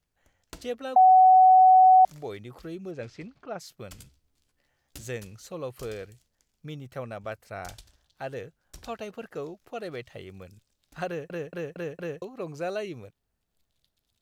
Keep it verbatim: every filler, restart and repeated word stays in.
जेब्ला बयनिख्रुइ मोजांसिन क्लासमोन। जों सल'फोर, मिनिथावना बाथ्रा आरो फावथाइफोरखौ फरायबाय थायोमोन आरो रंजालायोमोन।